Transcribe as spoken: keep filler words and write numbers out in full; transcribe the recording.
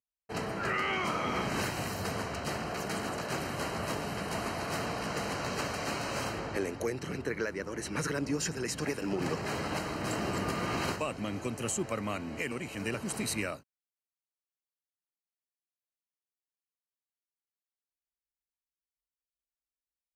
El encuentro entre gladiadores más grandioso de la historia del mundo. Batman contra Superman, el origen de la justicia.